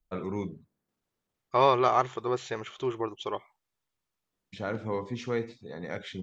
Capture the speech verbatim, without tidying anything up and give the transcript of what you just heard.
القرود. اه لا عارفه ده، بس يعني ما شفتوش برضه بصراحة. مش عارف، هو في شوية يعني أكشن